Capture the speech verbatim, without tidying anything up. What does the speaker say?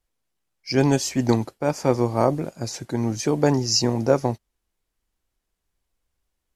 Je ne suis donc pas favorable à ce que nous urbanisions davantage.